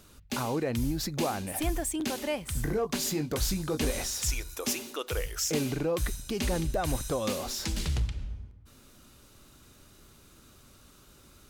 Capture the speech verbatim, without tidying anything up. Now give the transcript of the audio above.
Ahora en Music One. ciento cinco punto tres. Rock ciento cinco punto tres. ciento cinco punto tres. El rock que cantamos todos.